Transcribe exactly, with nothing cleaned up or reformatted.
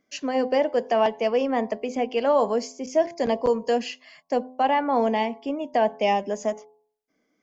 Dušš mõjub ergutavalt ja võimendab isegi loovust, siis õhtune kuum dušš toob parema une, kinnitavad teadlased.